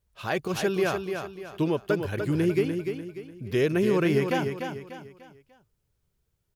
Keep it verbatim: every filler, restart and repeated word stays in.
ہائے کوشلیا، تم اب تک گھر کیوں نہیں گئی؟ دیر نہیں ہو رہی ہے کیا؟